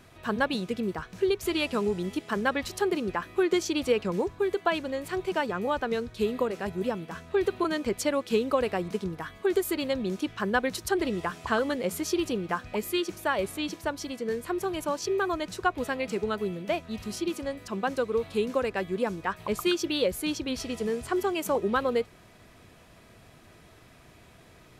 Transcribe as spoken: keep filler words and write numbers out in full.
반납이 이득입니다. 플립쓰리의 경우 민팁 반납을 추천드립니다. 폴드 시리즈의 경우 폴드오는 상태가 양호하다면 개인 거래가 유리합니다. 폴드사는 대체로 개인 거래가 이득입니다. 폴드쓰리는 민팁 반납을 추천드립니다. 다음은 S 시리즈입니다. 에스 이십사, 에스 이십삼 시리즈는 삼성에서 십만 원의 추가 보상을 제공하고 있는데 이 두 시리즈는 전반적으로 개인 거래가 유리합니다. 에스 이십이, 에스 이십일 시리즈는 삼성에서 오만 원의